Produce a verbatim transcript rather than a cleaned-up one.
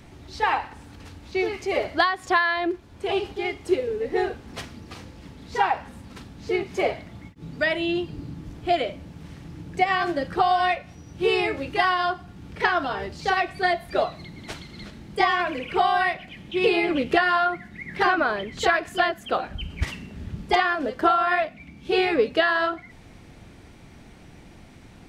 Sharks, shoot two. Last time. Take it to the hoop. Sharks, shoot two. Ready, hit it. Down the court, here we go. Come on, Sharks, let's score. Down the court, here we go. Come on, Sharks, let's score. Down the court, here we go.